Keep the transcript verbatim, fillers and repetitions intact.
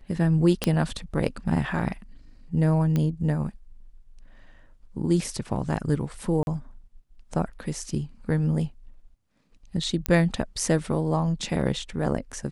If I'm weak enough to break my heart, no one need know it. Least of all that little fool, thought Christie grimly, as she burnt up several long-cherished relics of